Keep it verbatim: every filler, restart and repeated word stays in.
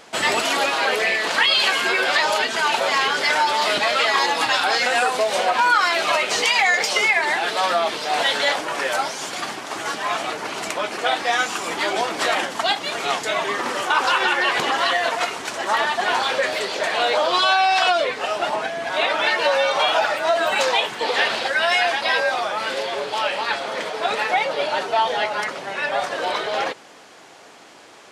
Cut down to it. Get one down. What did you do? I felt like